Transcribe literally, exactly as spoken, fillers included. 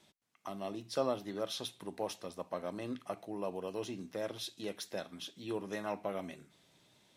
Analitza les diverses propostes de pagament a col·laboradors interns i externs i ordena el pagament.